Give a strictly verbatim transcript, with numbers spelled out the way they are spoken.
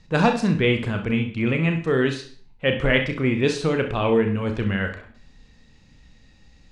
The Hudson Bay Company, dealing in furs, had practically this sort of power in North America.